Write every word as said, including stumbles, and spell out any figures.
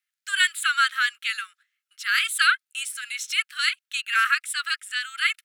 तुरंत समाधान केलहुँ, जाहिसँ ई सुनिश्चित होय कि ग्राहक सभक जरूरति